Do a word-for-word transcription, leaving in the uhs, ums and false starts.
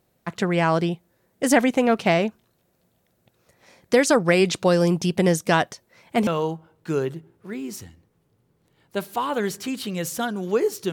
Back to reality. Is everything okay? There's a rage boiling deep in his gut. And no good reason. The father is teaching his son wisdom.